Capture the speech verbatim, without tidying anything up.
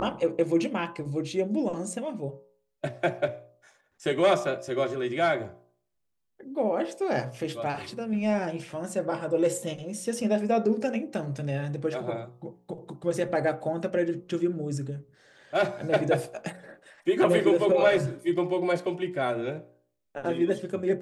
Eu, eu vou de maca, eu vou de ambulância, mas vou. Você gosta? Você gosta de Lady Gaga? Gosto, é. Fez Gosto. parte da minha infância barra adolescência, assim, da vida adulta nem tanto, né? Depois que eu Aham. co- co- comecei a pagar conta para de ouvir música. A minha vida, a Fica, minha fica um vida pouco mais, foi, fica um pouco mais complicado, né? a De vida fica meio